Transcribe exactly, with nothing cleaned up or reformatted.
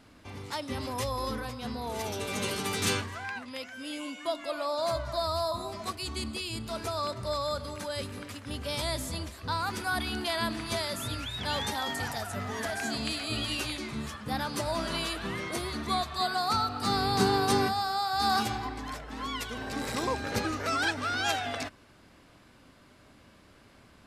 Ay, mi amor, ay, mi amor, you make me un poco loco, un poquitito loco. The way you keep me guessing, I'm nodding and I'm yesing. Now count it as a blessing that I'm only un poco loco.